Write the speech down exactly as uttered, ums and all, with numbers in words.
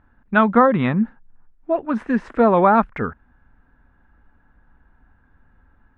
Now, Guardian, what was this fellow after?